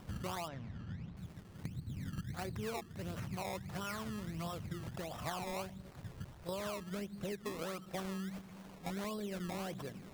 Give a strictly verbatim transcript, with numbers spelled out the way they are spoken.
fine. I grew up in a small town in northeast Ohio. World make paper airplanes and only imagine